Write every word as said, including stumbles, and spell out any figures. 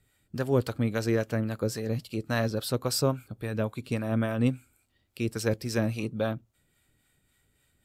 De voltak még az életemnek azért egy-két nehezebb szakasza, ha például ki kéne emelni kétezer-tizenhétben